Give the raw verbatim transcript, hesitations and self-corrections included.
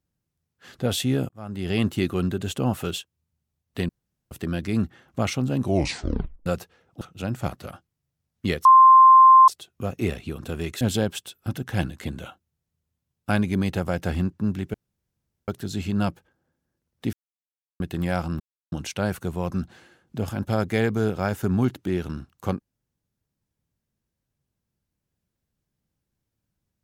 Das hier waren die Rentiergründe des Dorfes. Den, auf dem er ging, war schon sein Großvater und sein Vater. Jetzt war er hier unterwegs. Er selbst hatte keine Kinder. Einige Meter weiter hinten blieb er, beugte sich hinab. Die mit den Jahren und steif geworden, doch ein paar gelbe, reife Multbeeren konnten